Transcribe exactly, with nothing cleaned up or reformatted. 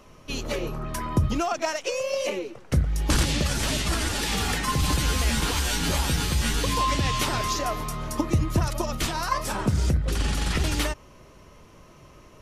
You know I gotta eat. Who fucking that top shelf? Who getting top off top?